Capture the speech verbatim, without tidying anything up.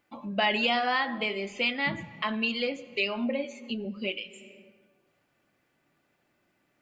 Variaba de decenas a miles de hombres y mujeres.